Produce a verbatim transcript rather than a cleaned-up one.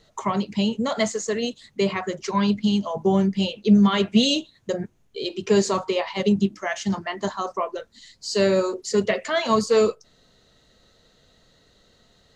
chronic pain. Not necessarily they have the joint pain or bone pain. It might be the because of they are having depression or mental health problem. So so that kind also